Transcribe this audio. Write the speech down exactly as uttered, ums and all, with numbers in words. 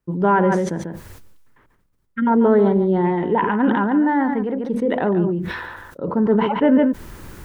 صداع لسه. سبحان الله يعني. لا، عمل عملنا تجارب كتير قوي. كنت بحب